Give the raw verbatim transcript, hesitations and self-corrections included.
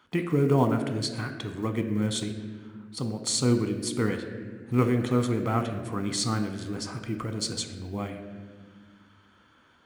Dick rode on after this act of rugged mercy, somewhat sobered in spirit, and looking closely about him for any sign of his less happy predecessor in the way.